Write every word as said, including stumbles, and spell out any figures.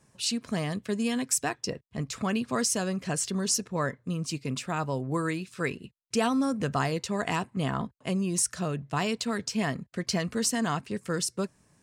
You plan for the unexpected, and twenty-four seven customer support means you can travel worry-free. Download the Viator app now and use code Viator ten for ten percent off your first book.